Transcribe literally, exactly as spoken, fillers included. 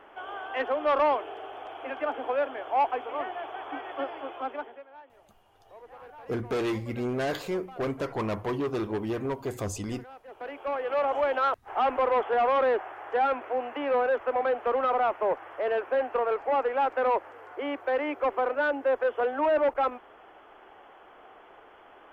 El segundo round. Y no tienes que joderme. Oh, ay, perdón. No tienes que hacerme daño. El peregrinaje cuenta con apoyo del gobierno que facilita. Gracias, Perico, y enhorabuena. Ambos boxeadores se han fundido en este momento en un abrazo en el centro del cuadrilátero y Perico Fernández es el nuevo campeón.